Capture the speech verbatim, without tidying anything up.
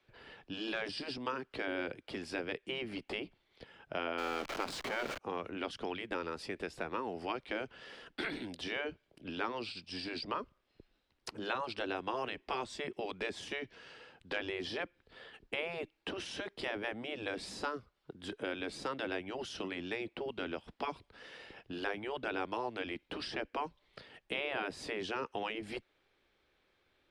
le jugement que, qu'ils avaient évité. Euh, parce que euh, lorsqu'on lit dans l'Ancien Testament, on voit que Dieu, l'ange du jugement, l'ange de la mort est passé au-dessus de l'Égypte et tous ceux qui avaient mis le sang, du, euh, le sang de l'agneau sur les linteaux de leurs portes, l'agneau de la mort ne les touchait pas et euh, ces gens ont évité